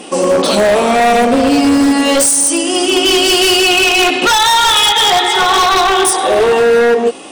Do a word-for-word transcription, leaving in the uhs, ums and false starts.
Can you see by the dawn's early